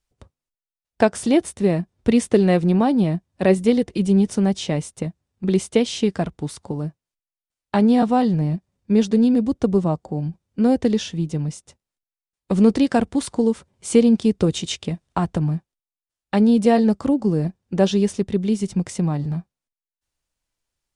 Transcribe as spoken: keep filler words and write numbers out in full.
Как следствие, пристальное внимание разделит единицу на части, блестящие корпускулы. Они овальные, между ними будто бы вакуум, но это лишь видимость. Внутри корпускулов серенькие точечки, атомы. Они идеально круглые, даже если приблизить максимально.